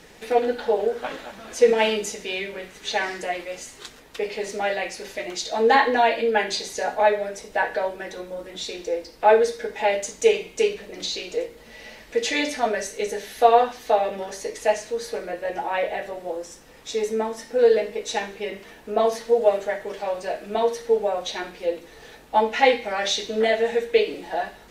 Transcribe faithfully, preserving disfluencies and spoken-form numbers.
From the pool to my interview with Sharon Davis, because my legs were finished. On that night in Manchester, I wanted that gold medal more than she did. I was prepared to dig deeper than she did. Petria Thomas is a far, far more successful swimmer than I ever was. She is multiple Olympic champion, multiple world record holder, multiple world champion. On paper, I should never have beaten her.